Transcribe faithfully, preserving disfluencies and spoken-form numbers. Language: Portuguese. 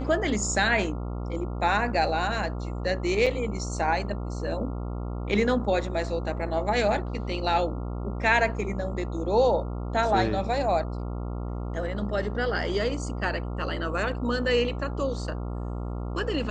quando ele sai, ele paga lá a dívida dele, ele sai da prisão, ele não pode mais voltar para Nova York, porque tem lá o, o cara que ele não dedurou, tá lá Sim. em Nova York. Então ele não pode ir para lá. E aí esse cara que tá lá em Nova York manda ele para Tulsa. Quando ele